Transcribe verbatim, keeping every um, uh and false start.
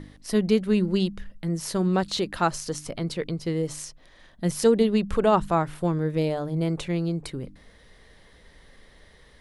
So did we weep, and so much it cost us to enter into this, and so did we put off our former veil in entering into it.